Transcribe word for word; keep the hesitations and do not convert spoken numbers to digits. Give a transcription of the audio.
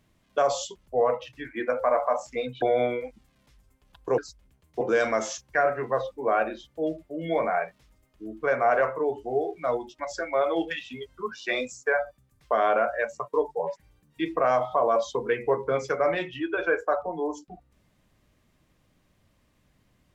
dar suporte de vida para pacientes com problemas cardiovasculares ou pulmonares. O plenário aprovou, na última semana, o regime de urgência para essa proposta. E para falar sobre a importância da medida, já está conosco